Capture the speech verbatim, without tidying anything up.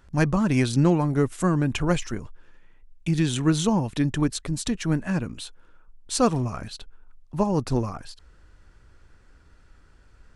My body is no longer firm and terrestrial. It is resolved into its constituent atoms, subtilized, volatilized.